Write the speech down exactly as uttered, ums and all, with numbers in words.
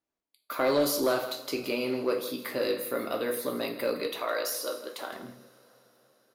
Carlos left to gain what he could from other flamenco guitarists of the time.